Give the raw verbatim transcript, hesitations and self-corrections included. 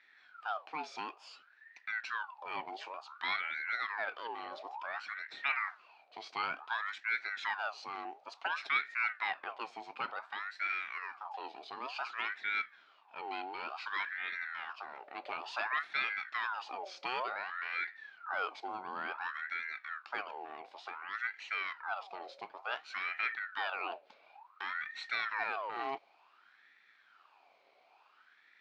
presets, emails with emails with just that. So that's pretty straightforward, but this is a couple of things confusing. So let's just make it, and then next okay, so we found that there was instead of mode, it's more reliable than doing it in printing mode for some reason, so I'm just going to stick with that, so I make it better. And instead of